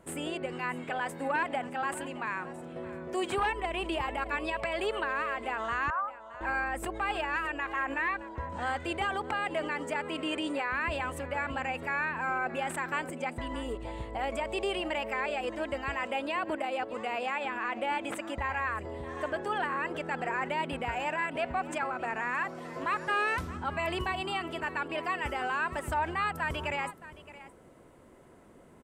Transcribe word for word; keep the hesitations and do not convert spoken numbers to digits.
dengan kelas dua dan kelas lima. Tujuan dari diadakannya P lima adalah uh, supaya anak-anak uh, tidak lupa dengan jati dirinya yang sudah mereka uh, biasakan sejak dini. Uh, jati diri mereka yaitu dengan adanya budaya-budaya yang ada di sekitaran. Kebetulan kita berada di daerah Depok, Jawa Barat, maka uh, P lima ini yang kita tampilkan adalah pesona tari kreasi